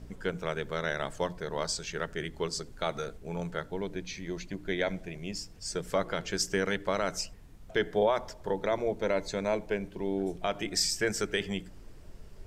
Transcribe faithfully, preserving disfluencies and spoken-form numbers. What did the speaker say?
că într-adevăr era foarte roasă și era pericol să cadă un om pe acolo, deci eu știu că i-am trimis să facă aceste reparații. Pe POAT, Programul Operațional pentru Asistență Tehnică